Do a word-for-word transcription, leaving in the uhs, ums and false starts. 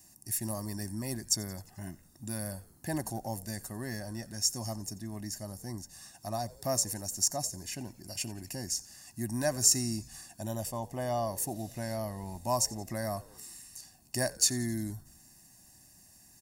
if you know what I mean, they've made it to right. the pinnacle of their career, and yet they're still having to do all these kind of things. And I personally think that's disgusting. It shouldn't be. That shouldn't be the case. You'd never see an N F L player, or football player, or basketball player get to